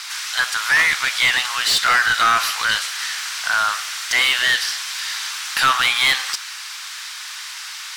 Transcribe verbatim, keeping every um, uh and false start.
at the very beginning, we started off with um, David coming in